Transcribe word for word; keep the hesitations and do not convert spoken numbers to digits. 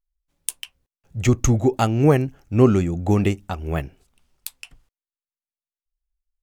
Jotugo ang'wen noloyo gonde ang'wen.